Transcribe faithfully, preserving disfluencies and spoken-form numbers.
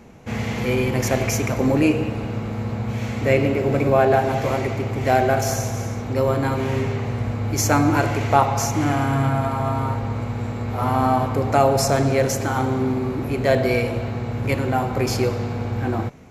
eh, nagsaliksik ako muli dahil hindi ko maniwala na two hundred fifty dollars gawa ng isang artifacts na uh, two thousand years na ang edad, eh, gano'n na ang presyo. Ano?